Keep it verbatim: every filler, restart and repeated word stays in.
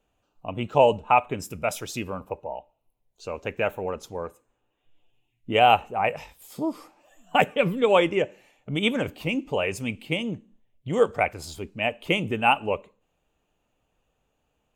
Um, he called Hopkins the best receiver in football. So take that for what it's worth. Yeah, I whew, I have no idea. I mean, even if King plays, I mean, King, you were at practice this week, Matt. King did not look